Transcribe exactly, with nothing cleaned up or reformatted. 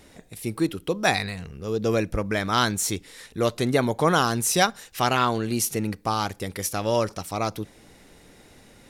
E fin qui tutto bene, dove, dove è il problema? Anzi, lo attendiamo con ansia, farà un listening party anche stavolta, farà tutto.